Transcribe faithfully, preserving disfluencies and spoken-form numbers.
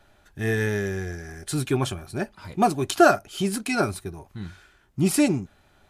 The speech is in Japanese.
えー、続き読ませてもらいますね、はい、まずこれ来た日付なんですけど、うん、にせん